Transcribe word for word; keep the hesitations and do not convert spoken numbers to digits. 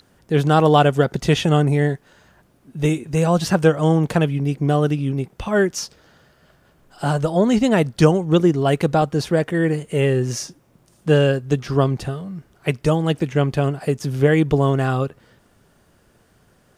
There's not a lot of repetition on here. They they all just have their own kind of unique melody, unique parts. Uh, the only thing I don't really like about this record is the the drum tone. I don't like the drum tone. It's very blown out.